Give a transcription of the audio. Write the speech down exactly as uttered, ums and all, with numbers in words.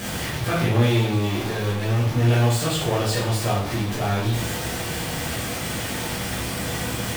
Infatti noi eh, nella nostra scuola siamo stati tra i